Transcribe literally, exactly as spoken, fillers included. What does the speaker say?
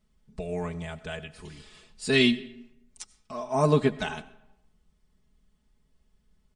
boring, outdated footy. See, I look at that